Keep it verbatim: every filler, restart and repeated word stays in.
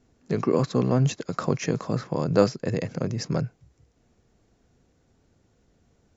the group also launched A culture course for adults at the end of this month